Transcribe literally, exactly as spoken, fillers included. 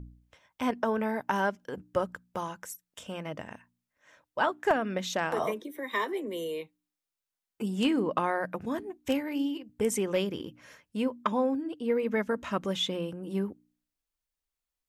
and owner of BookBox Canada. Welcome, Michelle. Well, thank you for having me. You are one very busy lady. You own Erie River Publishing. You